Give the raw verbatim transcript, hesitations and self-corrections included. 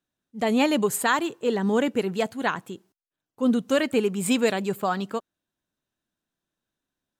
Daniele Bossari e l'amore per Via Turati. Conduttore televisivo e radiofonico,